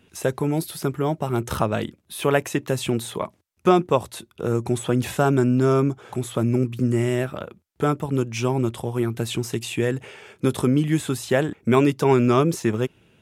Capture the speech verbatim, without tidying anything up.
Ça commence tout simplement par un travail sur l'acceptation de soi. Peu importe euh, qu'on soit une femme, un homme, qu'on soit non-binaire, peu importe notre genre, notre orientation sexuelle, notre milieu social, mais en étant un homme, c'est vrai